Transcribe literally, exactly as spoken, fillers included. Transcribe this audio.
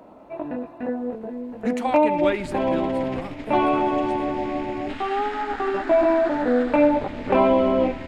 You talk in ways that build them up.